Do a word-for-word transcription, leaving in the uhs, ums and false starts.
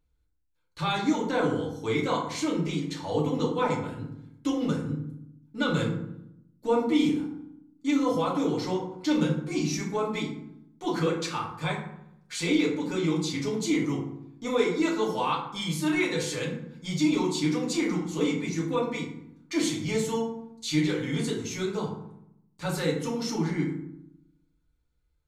他又带我回到圣地朝东的外门，东门，那门关闭了。耶和华对我说：“这门必须关闭，不可敞开，谁也不可由其中进入，因为耶和华以色列的神已经由其中进入，所以必须关闭。”这是耶稣骑着驴子的宣告。他在棕树日